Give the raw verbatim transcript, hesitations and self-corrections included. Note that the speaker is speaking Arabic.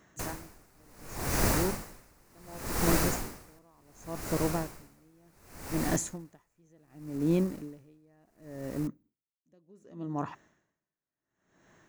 على صرف ربع في المية من أسهم تحفيز العاملين اللي هي ده جزء من المرحلة